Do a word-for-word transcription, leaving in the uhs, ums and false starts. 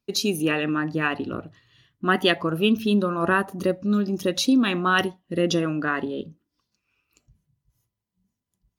decizii ale maghiarilor, Matia Corvin fiind onorat drept unul dintre cei mai mari regi ai Ungariei.